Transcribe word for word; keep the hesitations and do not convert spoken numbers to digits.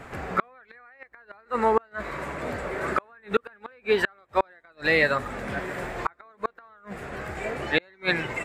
Cover લેવા એકાદો હાલ તો મોબાઈલ ના કવરની દુકાન મળી ગઈ, ચાલો કવર એકાદો લઈએ. તો આ કવર બતાવવાનું Realme